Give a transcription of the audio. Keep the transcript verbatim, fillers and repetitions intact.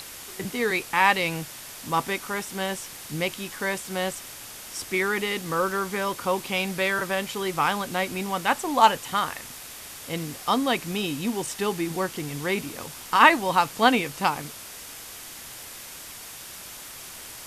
In theory, adding Muppet Christmas, Mickey Christmas, Spirited, Murderville, Cocaine Bear eventually, Violent Night, Mean One, that's a lot of time. And unlike me, you will still be working in radio. I will have plenty of time.